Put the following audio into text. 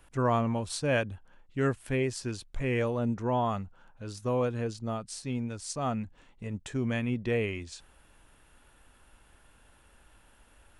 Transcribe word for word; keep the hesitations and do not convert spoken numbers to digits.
Geronimo said, "Your face is pale and drawn, as though it has not seen the sun in too many days."